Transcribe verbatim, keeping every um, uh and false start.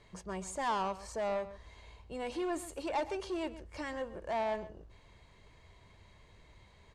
myself. So, you know, he was, he, I think he had kind of uh,